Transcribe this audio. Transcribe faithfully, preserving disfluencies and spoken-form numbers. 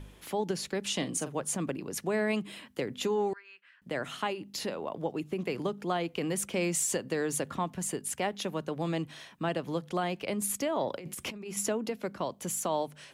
full descriptions of what somebody was wearing, their jewelry, their height, what we think they looked like. In this case, there's a composite sketch of what the woman might have looked like. And still, it can be so difficult to solve